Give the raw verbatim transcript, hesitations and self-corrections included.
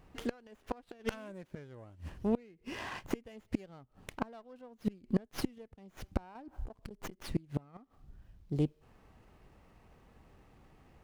Là, n'est-ce pas, chérie? En effet, Joanne. Oui, c'est inspirant. Alors aujourd'hui, notre sujet principal porte le titre suivant, les